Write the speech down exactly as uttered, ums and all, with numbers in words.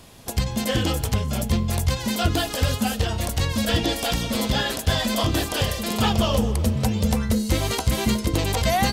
Quiero que me saques, no te interesa ya. Ven y estás con tu gente, ¿dónde estés? ¡Vamos!